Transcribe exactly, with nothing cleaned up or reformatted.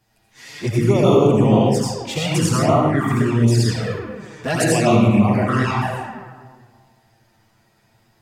If you go open goals, chances are you're feeling insecure. That's why you need a harder half.